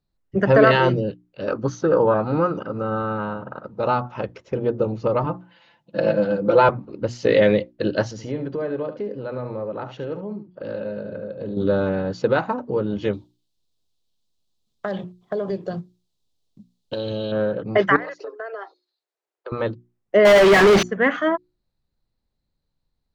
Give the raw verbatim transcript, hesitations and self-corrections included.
انت بتحب بتلعب ايه؟ يعني آه، بصي، هو عموما انا بلعب حاجات كتير جدا بصراحه. أه بلعب، بس يعني الاساسيين بتوعي دلوقتي اللي انا ما بلعبش غيرهم أه السباحه والجيم. حلو، حلو جدا. أه انت المفروض عارف اصلا ان انا كمل. آه يعني السباحه